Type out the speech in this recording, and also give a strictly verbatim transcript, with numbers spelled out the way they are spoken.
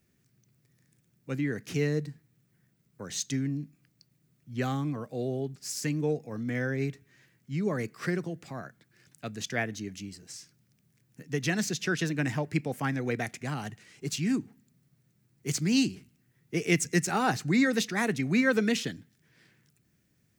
Whether you're a kid or a student, young or old, single or married, you are a critical part of the strategy of Jesus. The Genesis Church isn't going to help people find their way back to God. It's you. It's me. It's, it's us. We are the strategy. We are the mission.